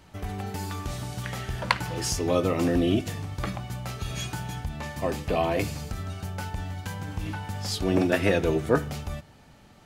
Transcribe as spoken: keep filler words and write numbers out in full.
Place the leather underneath our die. Swing the head over.